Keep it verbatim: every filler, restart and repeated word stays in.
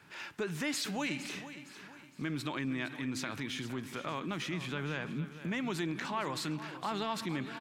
But this week, Mim's not in the in the second. I think she's with. Uh, oh no, she is. She's over there. Mim was in Kairos, and I was asking Mim,